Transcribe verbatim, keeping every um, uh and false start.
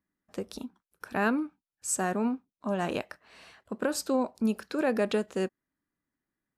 Krem, serum, olejek. Po prostu niektóre gadżety